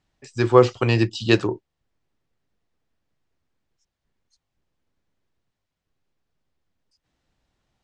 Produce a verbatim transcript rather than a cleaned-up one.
Des fois, je prenais des petits gâteaux.